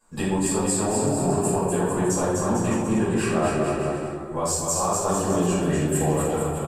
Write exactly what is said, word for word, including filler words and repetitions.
Demonstrationen wurden von der Polizei zwanzig niedergeschlagen, was zahlreiche Menschenleben forderte.